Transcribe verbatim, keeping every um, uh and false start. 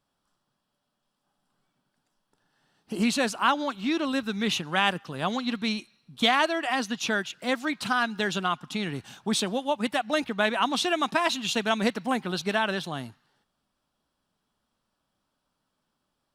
He says, I want you to live the mission radically. I want you to be gathered as the church every time there's an opportunity. We say, well, well, hit that blinker, baby. I'm going to sit in my passenger seat, but I'm going to hit the blinker. Let's get out of this lane.